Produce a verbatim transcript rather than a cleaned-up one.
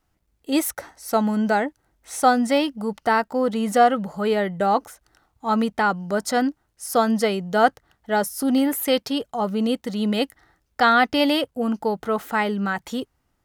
इश्क समुन्दर, Sanjay गुप्ताको reservoir dogs, Amitabh Bachchan, Sanjay Dutt र सुनिल सेट्टी अभिनीत रिमेक काँटेले उनको प्रोफाइलमाथि